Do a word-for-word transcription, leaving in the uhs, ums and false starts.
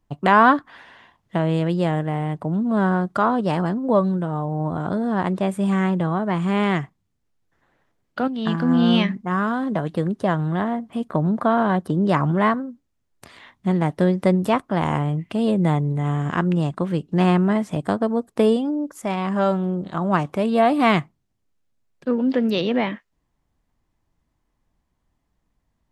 đó. Rồi bây giờ là cũng ờ, có giải quán quân đồ ở Anh trai xê hai đồ á bà ha. Có Ờ, nghe, có nghe. đó đội trưởng Trần đó thấy cũng có ờ, triển vọng lắm, nên là tôi tin chắc là cái nền à, âm nhạc của Việt Nam á, sẽ có cái bước tiến xa hơn ở ngoài thế giới ha. Tôi cũng tin vậy á bà.